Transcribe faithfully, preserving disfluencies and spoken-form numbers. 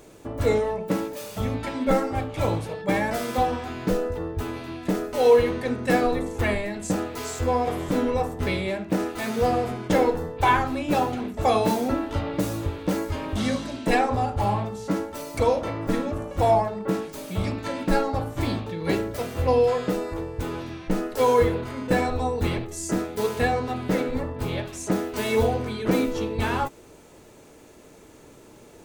Girl, you can burn my clothes up when I'm gone, or you can tell your friends it's what a fool I've been, and love a joke about me on the phone. You can tell my arms go back to the farm, you can tell my feet to hit the floor, or you can tell my lips, or tell my fingertips they won't be reaching out.